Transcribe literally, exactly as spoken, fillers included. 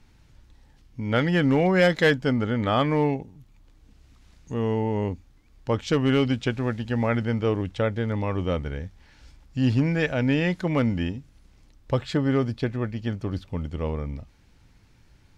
ನನಗೆ ನೋವು ಯಾಕಾಯ್ತಂದರೆ, ನಾನು ಪಕ್ಷ ವಿರೋಧಿ ಚಟುವಟಿಕೆ ಮಾಡಿದೆ ಅಂತ ಅವರು ಉಚ್ಚಾಟನೆ ಮಾಡೋದಾದರೆ, ಈ ಹಿಂದೆ ಅನೇಕ ಮಂದಿ ಪಕ್ಷ ವಿರೋಧಿ ಚಟುವಟಿಕೆಯನ್ನು ತೊಡಗಿಸ್ಕೊಂಡಿದ್ದರು ಅವರನ್ನು.